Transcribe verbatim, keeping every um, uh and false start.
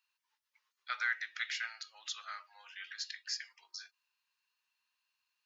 Other depictions also have more realistic symbols in them.